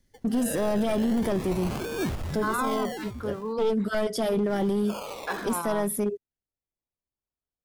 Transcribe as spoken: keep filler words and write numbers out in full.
की रैली निकलती थी, तो जैसे गर्ल चाइल्ड वाली इस तरह से